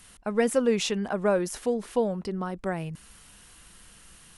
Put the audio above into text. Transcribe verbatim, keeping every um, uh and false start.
A resolution arose full-formed in my brain.